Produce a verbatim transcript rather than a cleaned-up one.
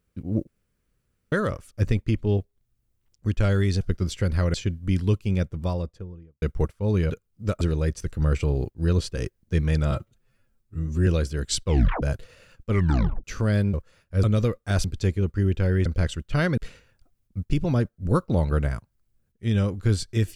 aware of. I think people, retirees, in particular, this trend, how it should be looking at the volatility of their portfolio that relates to commercial real estate. They may not realize they're exposed to that, but a trend as another aspect, in particular, pre-retirees impacts retirement. People might work longer now, you know, because if